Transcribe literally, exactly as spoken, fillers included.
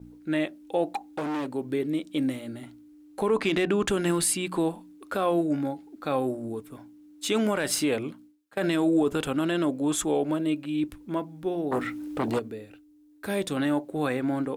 ne ok onego bed ni inene. Koro kinde duto ne osiko ka oumo ka owuotho. Chieng' moro achiel kane owuotho to noneno guswa manigi ip mabor to jaber. Kae to ne okwoye mondo